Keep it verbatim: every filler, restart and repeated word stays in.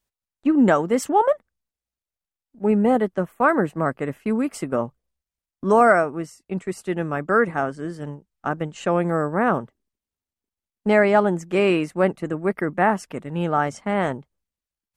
You know this woman? We met at the farmer's market a few weeks ago. Laura was interested in my birdhouses, and I've been showing her around. Mary Ellen's gaze went to the wicker basket in Eli's hand.